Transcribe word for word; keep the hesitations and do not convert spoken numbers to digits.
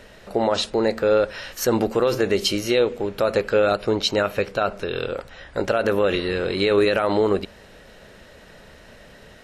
Cum aș spune că sunt bucuros de decizie, cu toate că atunci ne-a afectat. Într-adevăr, eu eram unul din